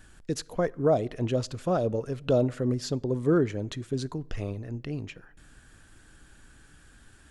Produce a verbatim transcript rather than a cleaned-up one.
It's quite right and justifiable if done from a simple aversion to physical pain and danger.